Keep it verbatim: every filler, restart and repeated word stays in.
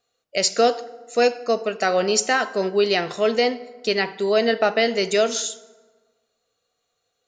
Scott fue coprotagonista con William Holden, quien actuó en el papel de George.